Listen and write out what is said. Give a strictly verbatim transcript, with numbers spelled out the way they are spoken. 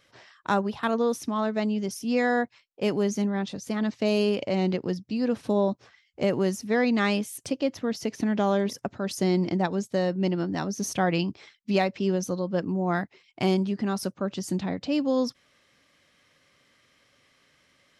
Uh, we had a little smaller venue this year. It was in Rancho Santa Fe, and it was beautiful. It was very nice. Tickets were six hundred dollars a person, and that was the minimum. That was the starting. V I P was a little bit more, and you can also purchase entire tables.